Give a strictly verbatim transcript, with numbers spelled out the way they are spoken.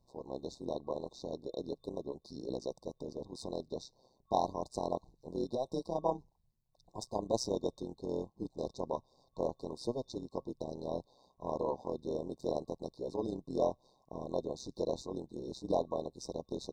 Forma egyes világbajnokság egyébként nagyon kiélezett kétezer-huszonegyes párharcának végjátékában. Aztán beszélgetünk Hüttner Csaba kajakkenu szövetségi kapitánnyal arról, hogy mit jelentett neki az olimpia, a nagyon sikeres olimpiai és világbajnoki szereplése